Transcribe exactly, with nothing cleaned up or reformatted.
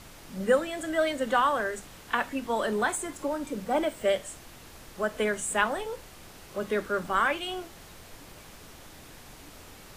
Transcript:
millions and millions of dollars at people unless it's going to benefit what they're selling, what they're providing.